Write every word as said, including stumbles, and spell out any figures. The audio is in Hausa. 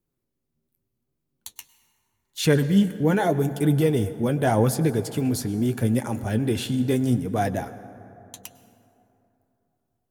Carbi wani abin ƙirge ne wanda wasu daga cikin musulmi kan yi amfani da shi don yin ibada.